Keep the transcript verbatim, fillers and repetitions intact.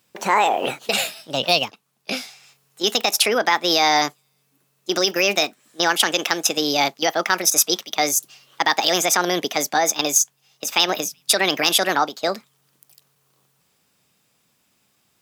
Tired. there, there you go. Do you think that's true about the, uh, do you believe, Greer, that Neil Armstrong didn't come to the uh, U F O conference to speak because, about the aliens they saw on the moon because Buzz and his, his family, his children and grandchildren all be killed?